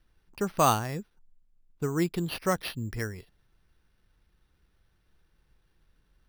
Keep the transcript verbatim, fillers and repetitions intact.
Chapter five, The Reconstruction Period.